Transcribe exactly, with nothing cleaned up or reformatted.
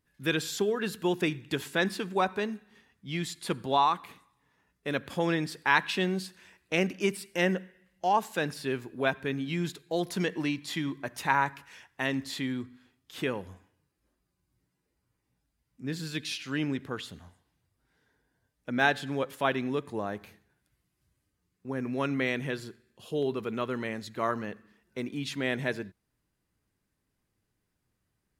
that a sword is both a defensive weapon used to block an opponent's actions, and it's an offensive weapon used ultimately to attack and to kill. And this is extremely personal. Imagine what fighting looked like when one man has hold of another man's garment and each man has a